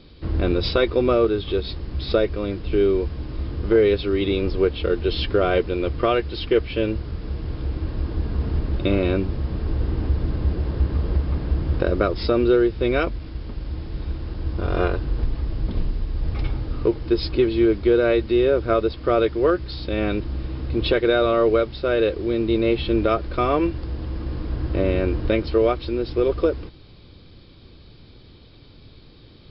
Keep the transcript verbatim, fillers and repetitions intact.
And the cycle mode is just cycling through various readings which are described in the product description, and that about sums everything up. Uh, hope this gives you a good idea of how this product works, and you can check it out on our website at windy nation dot com. And thanks for watching this little clip.